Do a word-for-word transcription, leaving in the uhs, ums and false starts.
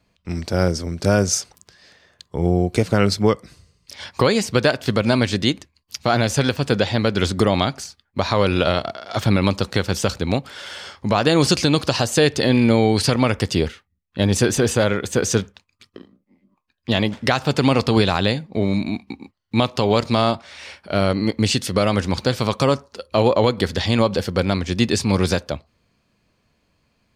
ممتاز ممتاز. وكيف كان الأسبوع؟ كويس. بدأت في برنامج جديد، فأنا صار لي فترة دحين بدرس جروماكس، بحاول أفهم المنطق كيف أستخدمه. وبعدين وصلت لنقطة حسيت إنه صار مرة كتير، يعني صار صرت يعني قعدت فترة مرة طويلة عليه وما تطورت، ما مشيت في برامج مختلفة، فقررت أوقف دحين وأبدأ في برنامج جديد اسمه روزيتا.